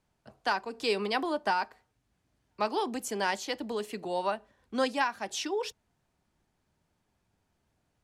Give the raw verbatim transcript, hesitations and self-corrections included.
Так, окей, у меня было так. Могло быть иначе, это было фигово. Но я хочу...